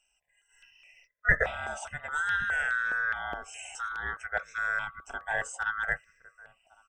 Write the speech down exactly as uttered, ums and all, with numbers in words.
Quindi secondo me sì, potrebbe essere, potrebbe essere